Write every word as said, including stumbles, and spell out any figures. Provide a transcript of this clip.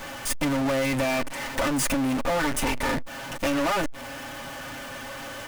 in a way that I'm just going to be an order taker. And a lot of